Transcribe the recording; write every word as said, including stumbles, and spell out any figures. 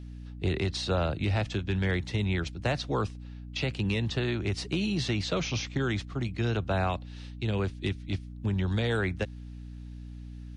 It, it's uh, you have to have been married ten years, but that's worth checking into. It's easy. Social Security is pretty good about, you know, if if, if when you're married, that